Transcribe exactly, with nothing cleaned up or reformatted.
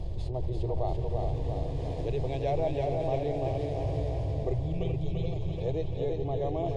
semakin cepat. Jadi pengajaran yang paling berguna, erit di mahkamah